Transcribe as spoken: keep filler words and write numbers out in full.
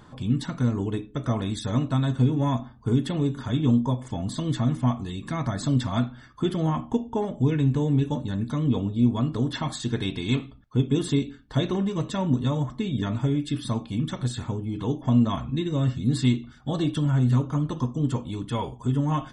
檢測嘅努力不夠理想，但係佢話佢將會啟用國防生產法嚟加大生產。佢仲話谷歌會令到美國人更容易揾到測試嘅地點。佢表示睇到呢個週末有啲人去接受檢測嘅時候遇到困難，呢個顯示我哋仲係有更多嘅工作要做。佢仲話